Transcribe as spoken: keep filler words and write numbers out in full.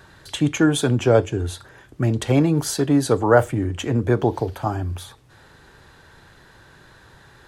Teachers and judges, maintaining cities of refuge in biblical times.